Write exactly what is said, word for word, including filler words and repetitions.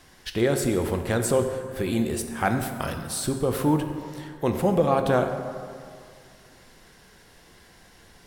Steher, C E O von Canstol, für ihn ist Hanf ein Superfood und Fondsberater